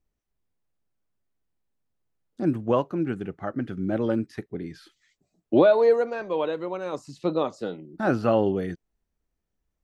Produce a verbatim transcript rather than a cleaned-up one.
And welcome to the Department of Metal Antiquities, where we remember what everyone else has forgotten. As always.